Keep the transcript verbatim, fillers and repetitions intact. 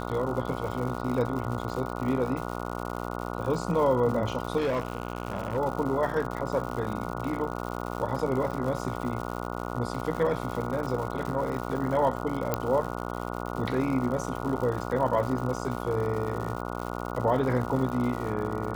اختياره داخل في الافلام التقيله دي والمسلسلات الكبيره دي، تحس انه بقى شخصيه اكتر. يعني هو كل واحد حسب جيله وحسب الوقت اللي بيمثل فيه. بس الفكره بقى في الفنان زي ما قلت لك ان هو ايه، تلاقيه بينوع في كل الادوار وتلاقيه بيمثل في كله كويس. كريم عبد العزيز مثل في ابو علي، ده كان كوميدي،